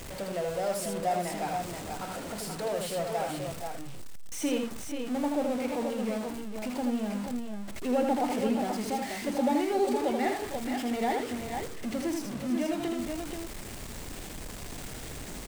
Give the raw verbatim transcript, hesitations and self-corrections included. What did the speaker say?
estos elaborados sin carne acá. Acá casi todo lleva carne. Sí, sí, no me acuerdo qué comía, qué comía. Igual papas fritas, o sea, como a mí me gusta comer, en general, entonces yo no tengo...